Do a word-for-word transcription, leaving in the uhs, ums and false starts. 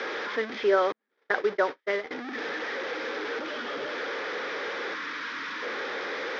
often feel that we don't fit in.